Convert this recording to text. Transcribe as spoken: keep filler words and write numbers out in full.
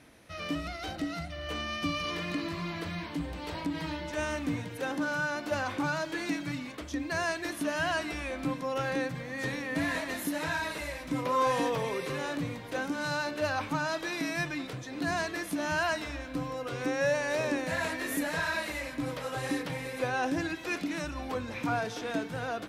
جاني تهادى حبيبي كنا نسايم غريبي جاني تهادى حبيبي كنا نسايم غريبي تاه الفكر والحاشا ذاب